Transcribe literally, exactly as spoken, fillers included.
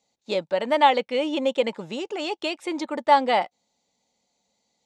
என் பிறந்த நாளுக்கு இன்னைக்கு எனக்கு வீட்லயே கேக் செஞ்சு கொடுத்தாங்க.